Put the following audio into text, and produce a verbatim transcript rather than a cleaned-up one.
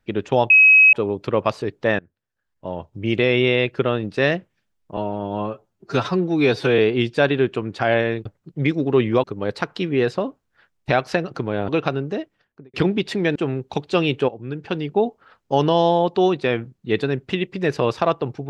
이야기를 종합적으로 들어봤을 땐 어, 미래의 그런 이제 어, 그 한국에서의 일자리를 좀 잘 미국으로 유학 그 뭐야 찾기 위해서 대학생 그 뭐야 을 가는데 근데 경비 측면 좀 걱정이 좀 없는 편이고 언어도 이제 예전에 필리핀에서 살았던 부분